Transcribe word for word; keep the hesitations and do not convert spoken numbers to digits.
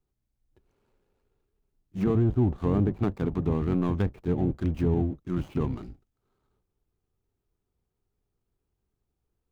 Juryns ordförande knackade på dörren och väckte onkel Joe ur slummen.